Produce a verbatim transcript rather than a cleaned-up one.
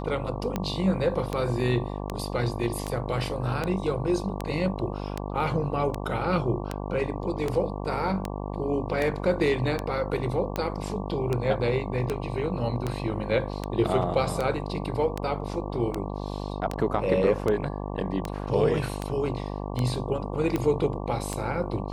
trama todinha, né, para fazer os pais dele se apaixonarem e ao mesmo tempo arrumar o carro para ele poder voltar para a época dele, né, para ele voltar para o futuro, né, daí, daí de onde veio o nome do filme, né, ele foi ah. pro passado e tinha que voltar para o futuro. Ah, porque o carro é, quebrou, foi, né? Ele foi, foi, foi. Isso, quando, quando ele voltou pro passado,